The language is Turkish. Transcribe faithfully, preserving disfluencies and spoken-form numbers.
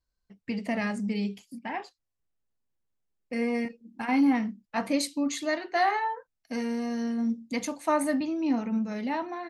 Biri terazi, biri ikizler. Ee, aynen. Ateş burçları da e, ya çok fazla bilmiyorum böyle ama